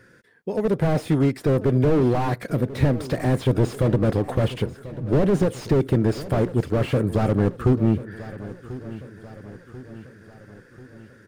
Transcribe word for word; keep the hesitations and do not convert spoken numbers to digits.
Well, over the past few weeks, there have been no lack of attempts to answer this fundamental question. What is at stake in this fight with Russia and Vladimir Putin?